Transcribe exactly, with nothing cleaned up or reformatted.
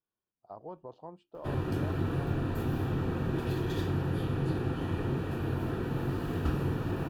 Агуул болгоомжтой